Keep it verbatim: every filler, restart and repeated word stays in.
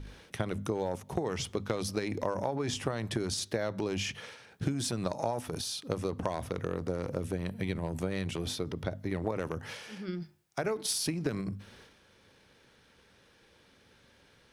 kind of go off course because they are always trying to establish who's in the office of the prophet or the you know evangelist or the you know whatever. Mm-hmm. I don't see them